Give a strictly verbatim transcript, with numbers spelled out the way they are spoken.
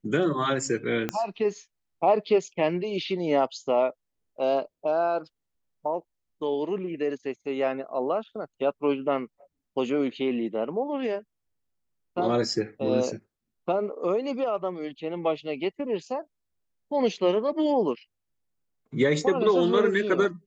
Değil mi? Maalesef evet. Herkes herkes kendi işini yapsa, e, eğer halk doğru lideri seçse, yani Allah aşkına tiyatrocudan koca ülkeye lider mi olur ya? Sen Maalesef, e, maalesef. sen öyle bir adamı ülkenin başına getirirsen sonuçları da bu olur. Ya işte bu da Maalesef onların ne kadar zor.